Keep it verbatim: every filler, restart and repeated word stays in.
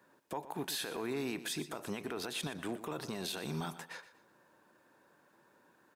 Pokud se o její případ někdo začne důkladně zajímat,